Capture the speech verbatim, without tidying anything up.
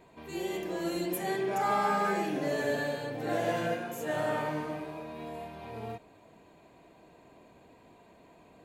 Wir grünten deine Blätter.